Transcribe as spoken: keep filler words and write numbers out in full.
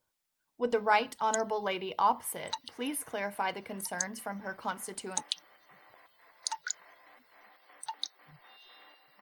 Would the Right Honourable Lady opposite please clarify the concerns from her constituent?